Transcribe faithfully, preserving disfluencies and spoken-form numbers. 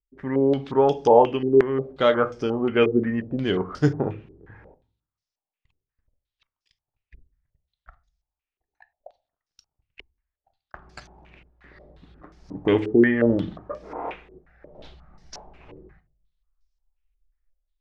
pro, pro autódromo ficar gastando gasolina e pneu. Então foi um.